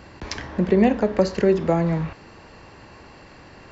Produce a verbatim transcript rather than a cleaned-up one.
например как построить баню